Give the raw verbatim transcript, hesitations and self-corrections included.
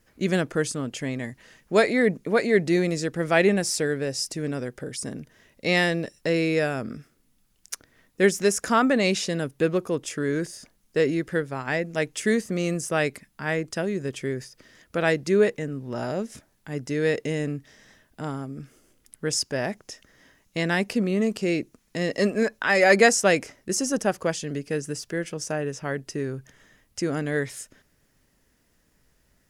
even a personal trainer. What you're what you're doing is you're providing a service to another person. And a um, there's this combination of biblical truth that you provide. Like truth means like I tell you the truth, but I do it in love. I do it in um, respect, and I communicate. And, and I, I guess like this is a tough question because the spiritual side is hard to to unearth.